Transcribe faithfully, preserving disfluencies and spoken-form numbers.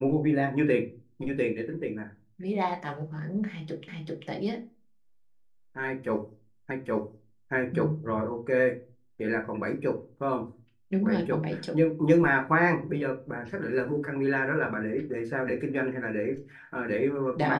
Mua villa như tiền, như tiền để tính tiền nào? Villa tầm khoảng hai chục hai chục tỷ á. Hai chục, hai chục, hai chục ừ. Rồi ok. Vậy là còn bảy chục phải không? Đúng rồi, còn bảy chục. Nhưng nhưng mà khoan, bây giờ bà xác định là mua căn villa đó là bà để để sao, để kinh doanh hay là để uh, để, để bán